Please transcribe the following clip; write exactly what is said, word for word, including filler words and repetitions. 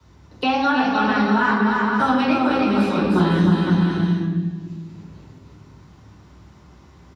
แกก็แบบประมาณว่าเราไม่ได้คุยในส่วนมา